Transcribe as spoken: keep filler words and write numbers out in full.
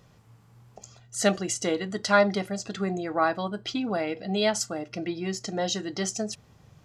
Simply stated, the time difference between the arrival of the P wave and the S wave can be used to measure the distance